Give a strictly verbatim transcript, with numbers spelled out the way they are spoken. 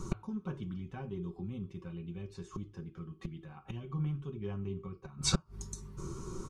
La compatibilità dei documenti tra le diverse suite di produttività è argomento di grande importanza.